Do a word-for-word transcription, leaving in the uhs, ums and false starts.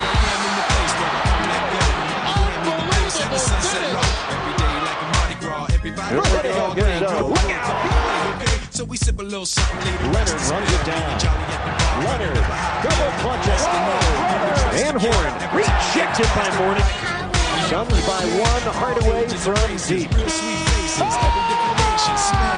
So we sip a little something later. Leonard runs it down. Leonard, double clutches. Van Horn rejected by Mourning. Suns by one. Hardaway from deep.